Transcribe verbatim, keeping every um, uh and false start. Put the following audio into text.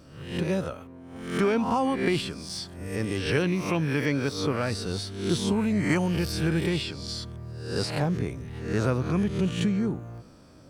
together to empower patients in their journey from living with psoriasis to soaring beyond its limitations. This campaign is our commitment to you.